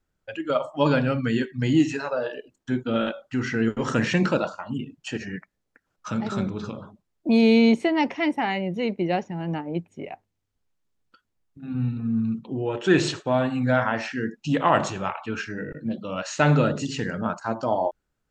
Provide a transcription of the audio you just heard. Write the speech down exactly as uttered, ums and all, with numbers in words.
这个我感觉每一每一集它的这个就是有很深刻的含义，确实很哎，你很独特。你现在看下来，你自己比较喜欢哪一集啊？嗯，我最喜欢应该还是第二集吧，就是那个三个机器人嘛，他到